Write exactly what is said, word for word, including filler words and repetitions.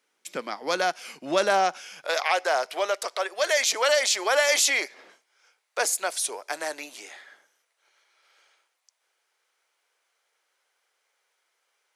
مجتمع ولا ولا عادات ولا تقاليد ولا شيء ولا شيء ولا شيء، بس نفسه أنانية.